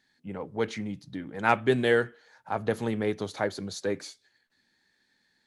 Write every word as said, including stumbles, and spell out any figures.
you know, what you need to do. And I've been there. I've definitely made those types of mistakes.